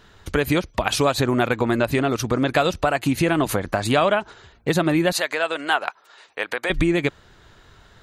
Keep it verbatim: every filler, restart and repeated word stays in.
precios pasó a ser una recomendación a los supermercados para que hicieran ofertas y ahora esa medida se ha quedado en nada. El P P pide que